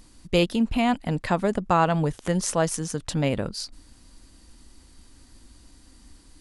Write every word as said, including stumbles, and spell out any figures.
baking pan and cover the bottom with thin slices of tomatoes.